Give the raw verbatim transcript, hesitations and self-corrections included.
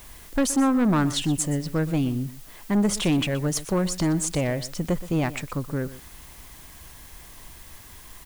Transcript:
Personal remonstrances were vain, and the stranger was forced downstairs to the theatrical group.